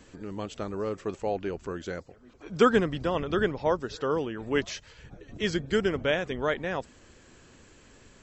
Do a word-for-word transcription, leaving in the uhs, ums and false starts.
months down the road for the fall deal, for example? They're going to be done. They're going to harvest earlier, which is a good and a bad thing right now.